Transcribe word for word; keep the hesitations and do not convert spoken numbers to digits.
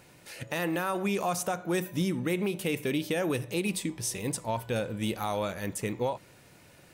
And now we are stuck with the Redmi K thirty here with eighty-two percent after the hour and ten, well,